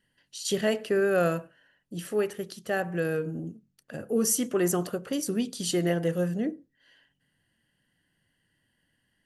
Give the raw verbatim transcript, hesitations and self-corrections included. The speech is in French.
Je dirais que euh, il faut être équitable euh, euh, aussi pour les entreprises, oui, qui génèrent des revenus,